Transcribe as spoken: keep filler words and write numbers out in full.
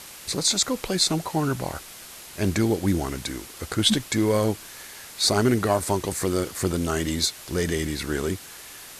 So let's just go play some corner bar and do what we want to do. Acoustic duo, Simon and Garfunkel for the for the nineties, late eighties really.